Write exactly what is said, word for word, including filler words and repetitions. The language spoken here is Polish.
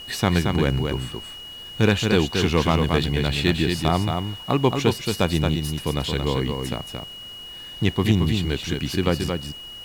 samych błędów. Resztę ukrzyżowany weźmie na siebie sam albo przez wstawiennictwo naszego Ojca. Nie powinniśmy przypisywać